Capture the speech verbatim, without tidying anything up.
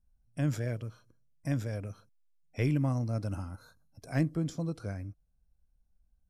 En verder en verder, helemaal naar Den Haag, het eindpunt van de trein.